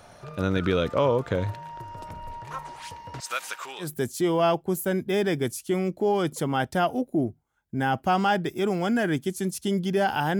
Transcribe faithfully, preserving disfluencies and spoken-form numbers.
And then they'd be like, oh, okay. So that's the coolest. Da cewa kusan ɗaya daga cikin kowace mata uku na fama da irin wannan rikicin cikin gida a hannun